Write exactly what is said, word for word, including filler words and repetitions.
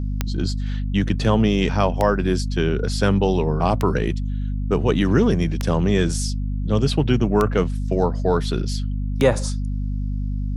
is you could tell me how hard it is to assemble or operate, but what you really need to tell me is, no, this will do the work of four horses. Yes.